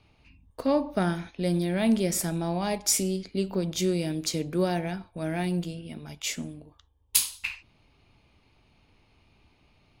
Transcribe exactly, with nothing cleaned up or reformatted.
Kopa lenye rangi ya samawati liko juu ya mcheduara wa rangi ya machungwa.